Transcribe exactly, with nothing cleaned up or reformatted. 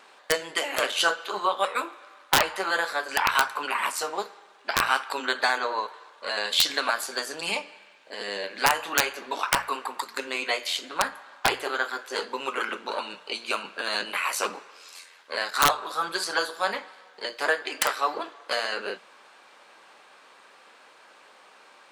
اندحر شطو بقعو ايتبرخت لعخاتكم لحسبوت لعخاتكم لدانو شلمات سلازنيه لايتو لايت بقعاتكم كم كتقلنا لايت شلمات ايتبرخت بمدر لبقم يوم نحسبو خمسة سلازخانه تردي كخون